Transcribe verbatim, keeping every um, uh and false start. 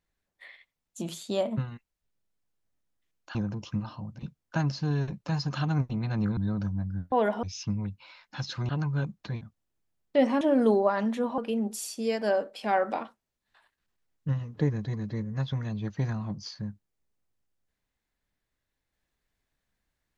几片。嗯，它有的都挺好的，但是但是它那个里面的牛肉的那个哦，然后腥味，它除了它那个对，对，它是卤完之后给你切的片儿吧？嗯，对的对的对的，那种感觉非常好吃。